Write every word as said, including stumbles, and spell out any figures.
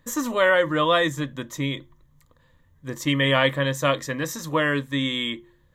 This is where I realized that the team, the team A I kind of sucks, and this is where the